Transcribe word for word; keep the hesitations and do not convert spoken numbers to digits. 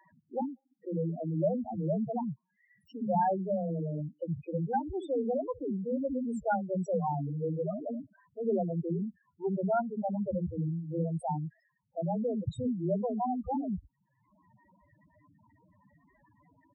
אני לא יכולה. ואז כשנגלם זה לא מתאים, זה לא מספר בין צהריים, זה לא מתאים, והוא מדבר על זה כמה טלפונים, זה יצאם. אבל זה תקשיב, זה לא בעולם כאן.